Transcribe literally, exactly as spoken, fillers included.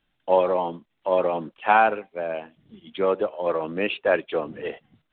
آرام آرامتر و ایجاد آرامش در جامعه.